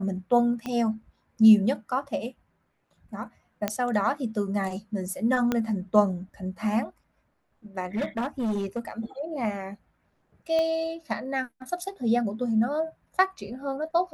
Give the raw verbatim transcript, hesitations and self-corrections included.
mình tuân theo nhiều nhất có thể. Đó. Và sau đó thì từ ngày mình sẽ nâng lên thành tuần, thành tháng. Và lúc đó thì tôi cảm thấy là cái khả năng sắp xếp thời gian của tôi thì nó phát triển hơn, nó tốt